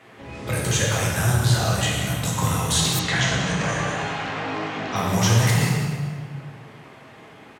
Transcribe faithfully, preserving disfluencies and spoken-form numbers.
Pretože aj nám záleží na dokonalosti v každom detailu. A môžeme k nej?